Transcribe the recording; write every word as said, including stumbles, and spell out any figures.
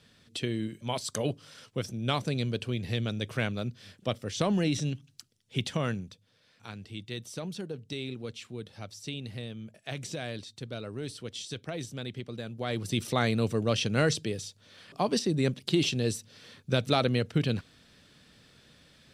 to Moscow with nothing in between him and the Kremlin. But for some reason, he turned and he did some sort of deal which would have seen him exiled to Belarus, which surprised many people then. Why was he flying over Russian airspace? Obviously, the implication is that Vladimir Putin